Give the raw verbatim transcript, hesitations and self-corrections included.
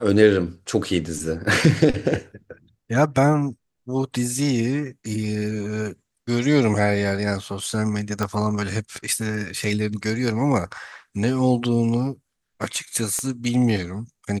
Öneririm. Çok iyi dizi. Ya ben bu diziyi eee, görüyorum her yer, yani sosyal medyada falan böyle hep işte şeylerini görüyorum ama ne olduğunu açıkçası bilmiyorum. Hani